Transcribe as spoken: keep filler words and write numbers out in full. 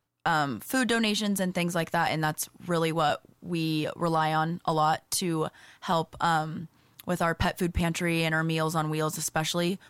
um, food donations and things like that. And that's really what we rely on a lot to help um, with our pet food pantry and our Meals on Wheels, especially.